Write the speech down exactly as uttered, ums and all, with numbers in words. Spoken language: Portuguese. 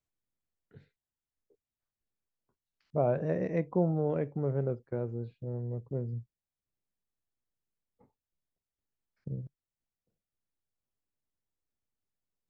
Pá, é, é como, é como a venda de casas, é uma coisa. Sim.